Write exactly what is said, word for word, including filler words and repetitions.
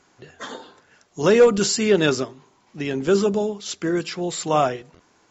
Laodiceanism, the invisible spiritual slide.